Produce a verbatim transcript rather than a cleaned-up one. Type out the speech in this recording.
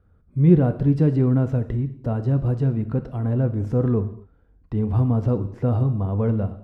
मी रात्रीच्या जेवणासाठी ताज्या भाज्या विकत आणायला विसरलो तेव्हा माझा उत्साह मावळला.